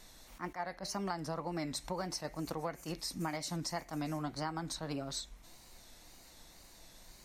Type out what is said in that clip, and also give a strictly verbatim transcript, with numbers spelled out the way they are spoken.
Encara que semblants arguments puguen ser controvertits, mereixen certament un examen seriós.